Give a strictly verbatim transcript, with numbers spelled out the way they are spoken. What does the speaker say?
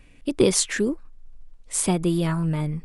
"It is true," said the young man.